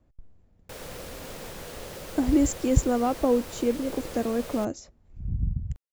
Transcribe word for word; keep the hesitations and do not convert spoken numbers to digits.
английские слова по учебнику второй класс